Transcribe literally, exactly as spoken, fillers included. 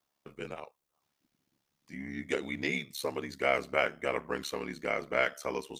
have been out. You get, we need some of these guys back. Got to bring some of these guys back. Tell us what's